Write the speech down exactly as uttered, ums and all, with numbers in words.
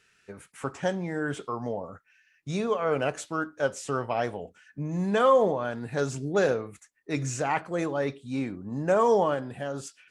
for ten years or more. You are an expert at survival. No one has lived exactly like you. No one has